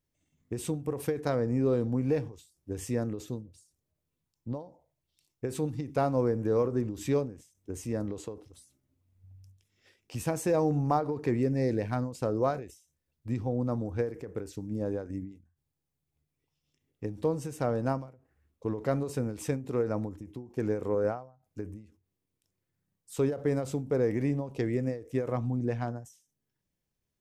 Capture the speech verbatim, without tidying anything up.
Es un profeta venido de muy lejos, decían los unos. No, es un gitano vendedor de ilusiones, decían los otros. Quizás sea un mago que viene de lejanos aduares, dijo una mujer que presumía de adivina. Entonces Aben-Amar, colocándose en el centro de la multitud que le rodeaba, les dijo: soy apenas un peregrino que viene de tierras muy lejanas.